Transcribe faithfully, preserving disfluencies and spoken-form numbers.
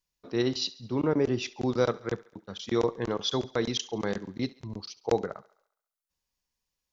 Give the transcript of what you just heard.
Gaudeix d'una merescuda reputació en el seu país com a erudit musicògraf.